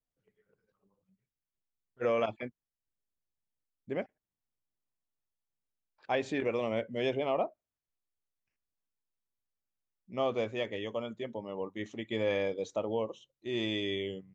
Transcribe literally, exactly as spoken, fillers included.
Pero la gente. Dime. Ay, sí, perdona, ¿me, me oyes bien ahora? No, te decía que yo con el tiempo me volví friki de, de Star Wars y,